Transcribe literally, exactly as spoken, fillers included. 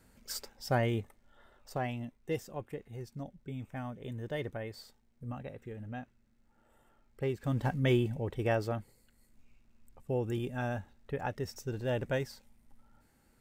say saying this object is not being found in the database. We might get a few in a minute. Please contact me or Tigaza for the uh, to add this to the database.